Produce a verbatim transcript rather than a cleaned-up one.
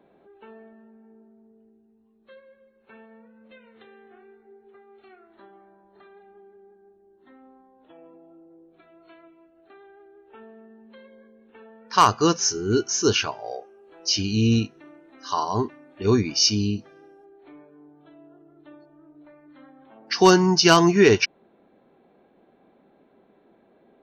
踏歌词四首，其一，唐·刘禹锡。春江月